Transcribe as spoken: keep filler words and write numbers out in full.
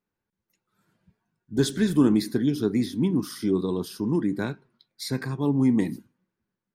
Després d'una misteriosa disminució de la sonoritat, s'acaba el moviment.